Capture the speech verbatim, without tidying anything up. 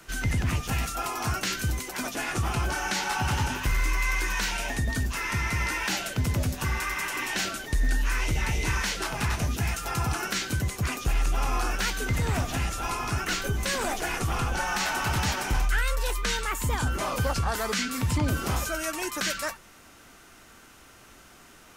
I gotta be me too. Silly of me to think that